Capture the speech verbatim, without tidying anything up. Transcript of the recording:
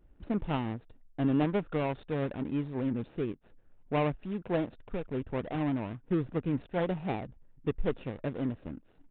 paused, and a number of girls stirred uneasily in their seats, while a few glanced quickly toward Eleanor, who was looking straight ahead, the picture of innocence.